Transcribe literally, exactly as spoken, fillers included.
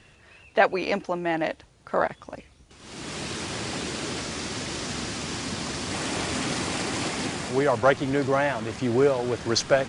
that we implement it correctly. We are breaking new ground, if you will, with respect